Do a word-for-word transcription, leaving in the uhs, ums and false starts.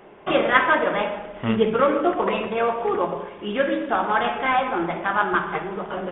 Y Rafa llover, y de pronto con el día oscuro, y yo he visto amores caer donde estaban más seguros.